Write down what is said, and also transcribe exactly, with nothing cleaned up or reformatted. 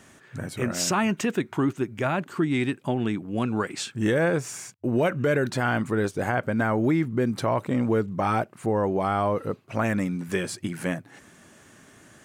That's right. And scientific proof that God created only one race. Yes. What better time for this to happen? Now, we've been talking with Bott for a while, uh, planning this event.